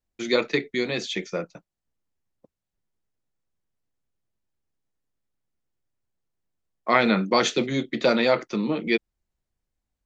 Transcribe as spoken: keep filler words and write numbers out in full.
Rüzgar tek bir yöne esecek zaten. Aynen. Başta büyük bir tane yaktın mı